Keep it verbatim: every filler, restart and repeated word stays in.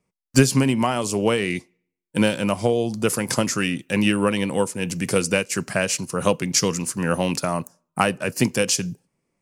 this many miles away in a, in a whole different country, and you're running an orphanage because that's your passion for helping children from your hometown. I, I think that should